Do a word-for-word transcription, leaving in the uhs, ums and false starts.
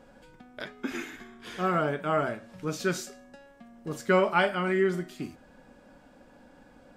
All right, all right. Let's just let's go. I, I'm gonna use the key.